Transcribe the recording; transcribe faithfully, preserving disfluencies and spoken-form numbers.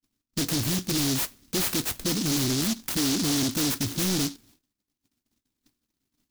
what can happen is this gets put in a lock key, and then things behind it